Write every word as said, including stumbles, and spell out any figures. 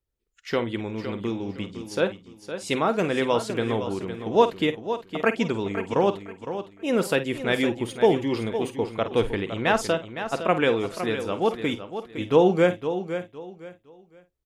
В чем ему нужно было убедиться, Симага наливал себе новую рюмку водки, опрокидывал ее в рот и, насадив на вилку с полдюжины кусков картофеля и мяса, отправлял ее вслед за водкой и долго, долго, долго, долго